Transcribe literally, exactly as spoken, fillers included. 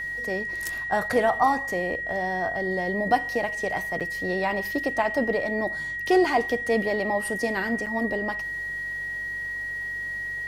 قراءاتي المبكرة كتير أثرت فيه. يعني فيك تعتبري إنه كل هالكتاب يلي موجودين عندي هون بالمكتب